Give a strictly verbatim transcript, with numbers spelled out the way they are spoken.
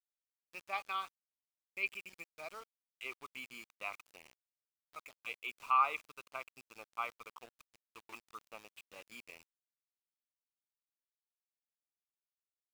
Does that not make it even better? It would be the exact same. Okay. A, a tie for the Texans and a tie for the Colts, the win percentage is at even.